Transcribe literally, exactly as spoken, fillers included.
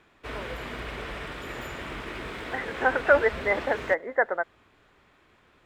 そうですね、確かにいざとな